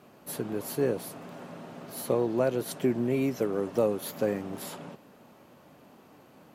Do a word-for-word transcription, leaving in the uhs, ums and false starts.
and assist. So let us do neither of those things.